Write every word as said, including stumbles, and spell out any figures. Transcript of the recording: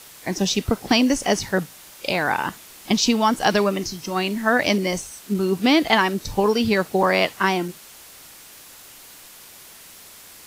And so she proclaimed this as her era. And she wants other women to join her in this movement. And I'm totally here for it. I am